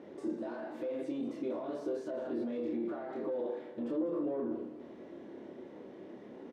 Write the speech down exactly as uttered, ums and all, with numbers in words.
that fancy. To be honest, this setup is made to be practical and to look more